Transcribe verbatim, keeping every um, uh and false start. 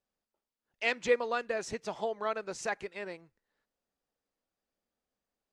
M J Melendez hits a home run in the second inning.